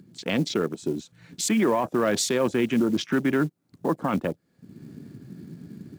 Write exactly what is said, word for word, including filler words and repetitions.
and services, see your authorized sales agent or distributor, or contact